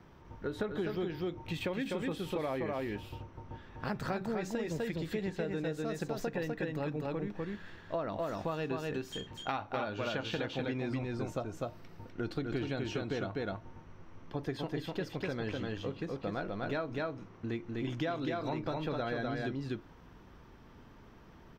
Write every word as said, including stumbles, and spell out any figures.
Le seul que je veux qui survive, ce soit Solarius. Un dragon, et ça, et ça, il fait qu'il ça a donné ça, c'est pour ça qu'elle a une dragon poilu. Oh là, foiré de sept. Ah, voilà, je cherchais la combinaison, c'est ça. Le truc que je viens de choper là. Protection efficace contre la magie. Ok, c'est pas mal. Garde, garde les grandes peintures d'Ariamis de